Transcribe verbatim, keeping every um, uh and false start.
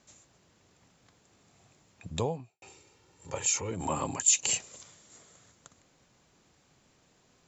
дом большой мамочки.